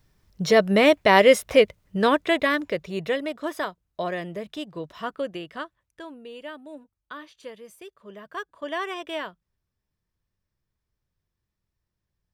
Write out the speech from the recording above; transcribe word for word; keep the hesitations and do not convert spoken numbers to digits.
जब मैं पेरिस स्थित नोत्र डेम कैथेड्रल में घुसा और अंदर की गुफा को देखा तो मेरा मुंह आश्चर्य से खुला का खुला रह गया।